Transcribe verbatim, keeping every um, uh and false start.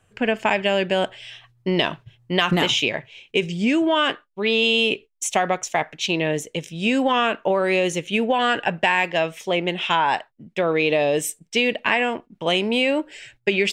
put a five dollar bill. No, not no. this year. If you want free Starbucks Frappuccinos, if you want Oreos, if you want a bag of Flamin' Hot Doritos, dude, I don't blame you, but you're